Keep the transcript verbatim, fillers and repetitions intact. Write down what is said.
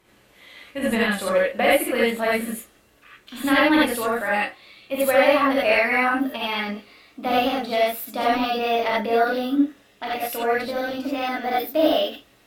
It's a van store. Basically, this place is, it's not even like a storefront. It's where they have the fairgrounds, and they have just donated a building, like a storage building to them, but it's big.